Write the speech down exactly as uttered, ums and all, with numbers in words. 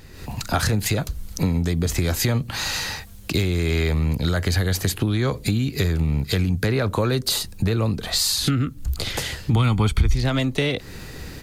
agencia de investigación eh, la que saca este estudio, y eh, el Imperial College de Londres. Uh-huh. Bueno, pues precisamente